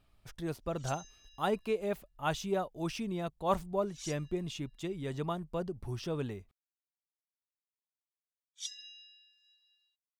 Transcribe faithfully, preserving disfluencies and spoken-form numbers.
राष्ट्रीय स्पर्धा आयकेएफ आशिया Oceania korfball चॅम्पियनशिपचे यजमानपद भूषवले.